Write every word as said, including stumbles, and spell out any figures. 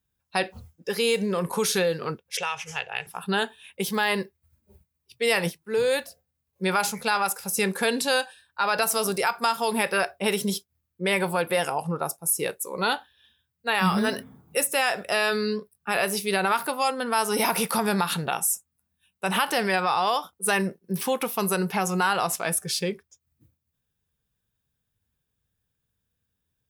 halt reden und kuscheln und schlafen halt einfach, ne? Ich meine, ich bin ja nicht blöd. Mir war schon klar, was passieren könnte. Aber das war so die Abmachung. Hätte, hätte ich nicht mehr gewollt, wäre auch nur das passiert, so, ne? Naja, mhm. und dann ist der, ähm, halt, als ich wieder wach geworden bin, war so, ja, okay, komm, wir machen das. Dann hat er mir aber auch sein, ein Foto von seinem Personalausweis geschickt.